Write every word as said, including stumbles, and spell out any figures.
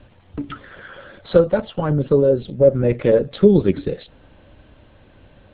So that's why Mozilla's WebMaker tools exist.